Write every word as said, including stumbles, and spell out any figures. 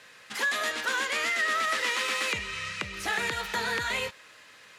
Come and put it on me. Turn off the light.